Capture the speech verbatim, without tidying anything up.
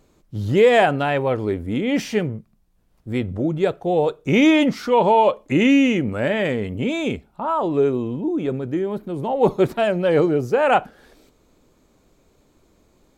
є найважливішим від будь-якого іншого імені. Алілуя! Ми дивимося знову на Елієзера.